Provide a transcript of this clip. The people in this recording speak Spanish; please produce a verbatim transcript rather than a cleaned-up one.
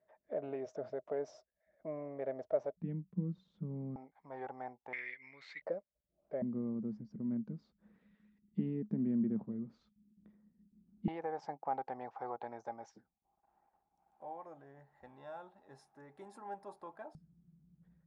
Eh, listo, José, pues, mm, mira, mis pasatiempos son mayormente música. Tengo dos instrumentos y también videojuegos. Y de vez en cuando también juego tenis de mesa. Órale, genial. Este, ¿qué instrumentos tocas?